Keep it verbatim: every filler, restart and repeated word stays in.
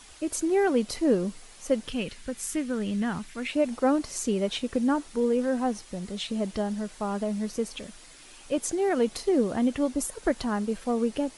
"It's nearly two," said Kate, but civilly enough, for she had grown to see that she could not bully her husband as she had done her father and her sister. "It's nearly two, and it will be supper time before we get